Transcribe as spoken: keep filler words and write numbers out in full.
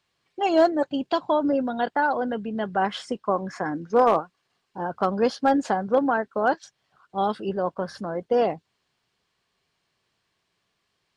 Ngayon, nakita ko may mga tao na binabash si Kong Sandro, uh, Congressman Sandro Marcos of Ilocos Norte.